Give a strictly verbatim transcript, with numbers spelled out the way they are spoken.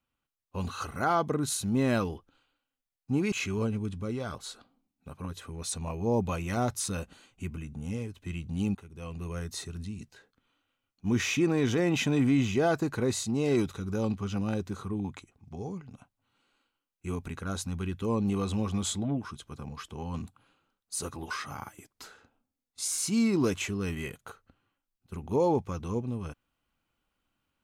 Он храбр и смел, не ведь чего-нибудь боялся. Напротив, его самого боятся и бледнеют перед ним, когда он бывает сердит. Мужчины и женщины визжат и краснеют, когда он пожимает их руки. Больно. Его прекрасный баритон невозможно слушать, потому что он заглушает. Сила человек. Другого подобного